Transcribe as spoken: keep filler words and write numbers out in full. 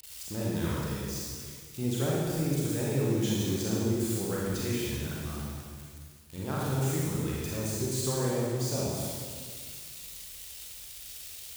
Men nowadays, he is rather pleased with any allusion to his own youthful reputation in that line, and not unfrequently tells a good story of himself.